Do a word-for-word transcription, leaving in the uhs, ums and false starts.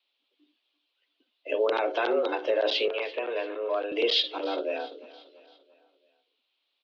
Egun hartan atera zineten lehenengo aldiz alardean.